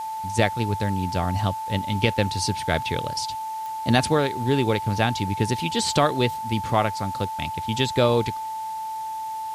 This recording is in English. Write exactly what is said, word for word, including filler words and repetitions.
exactly what their needs are and help and, and get them to subscribe to your list. And that's where really what it comes down to, because if you just start with the products on ClickBank, if you just go to